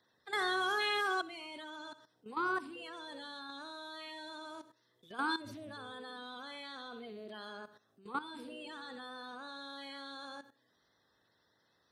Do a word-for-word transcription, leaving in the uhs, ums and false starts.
आया मेरा माहियाना आया, रांझना आया मेरा माहियाना आया।